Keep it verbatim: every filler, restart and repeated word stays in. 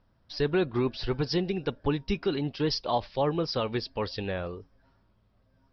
several groups representing the political interests of former service personnel.